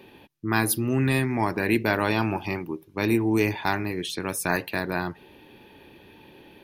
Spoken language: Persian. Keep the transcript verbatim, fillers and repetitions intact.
مضمون مادری برایم مهم بود، ولی روی هر نوشته را سعی کردم